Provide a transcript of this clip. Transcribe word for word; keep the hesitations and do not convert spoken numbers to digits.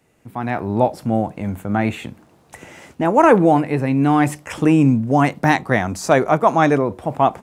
and find out lots more information. Now what I want is a nice clean white background. So I've got my little pop-up